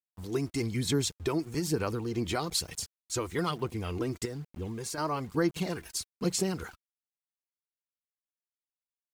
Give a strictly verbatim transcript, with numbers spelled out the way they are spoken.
LinkedIn users don't visit other leading job sites. So if you're not looking on LinkedIn, you'll miss out on great candidates like Sandra.